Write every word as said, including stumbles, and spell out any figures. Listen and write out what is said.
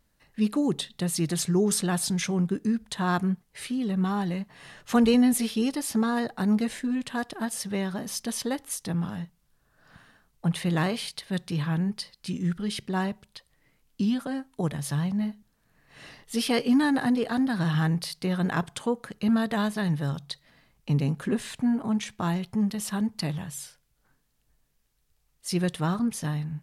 Wie gut, dass Sie das Loslassen schon geübt haben, viele Male, von denen sich jedes Mal angefühlt hat, als wäre es das letzte Mal. Und vielleicht wird die Hand, die übrig bleibt, Ihre oder seine, sich erinnern an die andere Hand, deren Abdruck immer da sein wird, in den Klüften und Spalten des Handtellers. Sie wird warm sein,